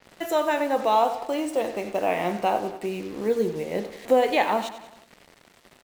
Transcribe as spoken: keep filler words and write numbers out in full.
I'm having a bath. Please don't think that I am. That would be really weird. But yeah, I'll